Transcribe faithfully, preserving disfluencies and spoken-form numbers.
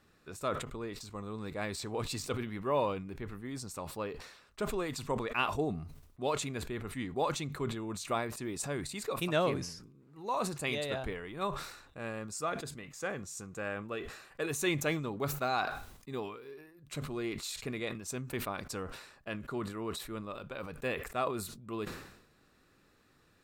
the start, Triple H is one of the only guys who watches W W E Raw and the pay-per-views and stuff. Like, Triple H is probably at home watching this pay-per-view, watching Cody Rhodes drive to his house. He's got he knows. lots of time yeah, to prepare, yeah. you know? Um, so that just makes sense. And um, like at the same time, though, with that, you know, Triple H kind of getting the sympathy factor and Cody Rhodes feeling like a bit of a dick, that was really